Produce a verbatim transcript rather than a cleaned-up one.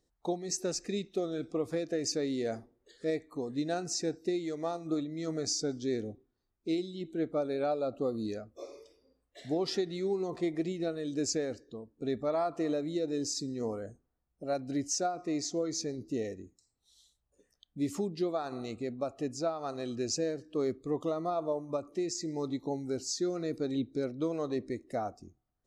come sta scritto nel profeta Isaia: ecco, dinanzi a te io mando il mio messaggero, egli preparerà la tua via. Voce di uno che grida nel deserto: preparate la via del Signore, raddrizzate i suoi sentieri. Vi fu Giovanni che battezzava nel deserto e proclamava un battesimo di conversione per il perdono dei peccati.